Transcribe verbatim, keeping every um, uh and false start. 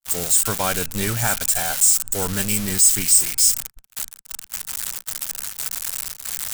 provided new habitats for many new species.